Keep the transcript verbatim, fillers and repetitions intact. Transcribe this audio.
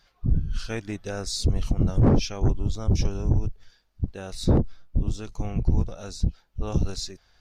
خیلی درس می خوندم. شب و روزم شده بود درس. روز کنکور از راه رسید.